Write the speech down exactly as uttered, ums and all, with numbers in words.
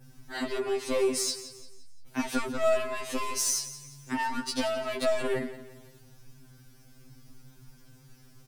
Under my face, I felt blood in my face when I looked down at my daughter.